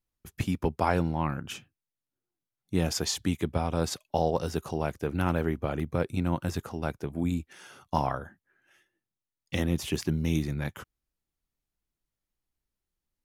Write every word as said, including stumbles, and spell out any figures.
of people, by and large, yes, I speak about us all as a collective, not everybody, but, you know, as a collective, we are. And it's just amazing that